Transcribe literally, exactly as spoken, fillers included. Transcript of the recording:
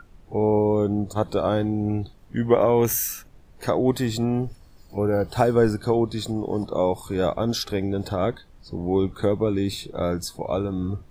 und hatte einen überaus chaotischen oder teilweise chaotischen und auch ja anstrengenden Tag, sowohl körperlich als vor allem